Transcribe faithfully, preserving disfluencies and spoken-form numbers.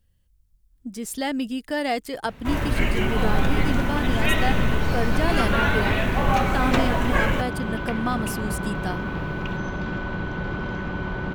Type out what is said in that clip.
जिसलै मिगी घरै च अपनी किश जिम्मेदारियें गी नभाने आस्तै कर्जा लैना पेआ तां में अपने आपै च नकम्मा मसूस कीता।